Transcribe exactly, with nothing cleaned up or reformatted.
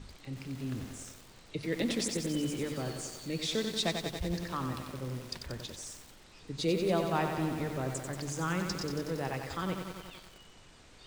and convenience. If you're interested in these earbuds, make sure to check the pinned comment for the link to purchase. The J B L Vibe Beam earbuds are designed to deliver that iconic